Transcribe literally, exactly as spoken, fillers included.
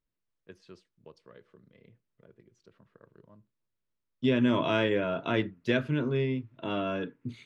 It's just what's right for me, but I think it's different for everyone. Yeah, no, I uh, I definitely uh,